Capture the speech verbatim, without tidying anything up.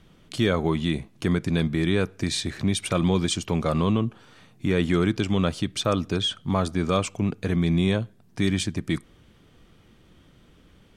Και η αγωγή και με την εμπειρία της συχνής ψαλμόδησης των κανόνων, οι αγιορείτες μοναχοί ψάλτες μας διδάσκουν ερμηνεία, τήρηση τυπικού.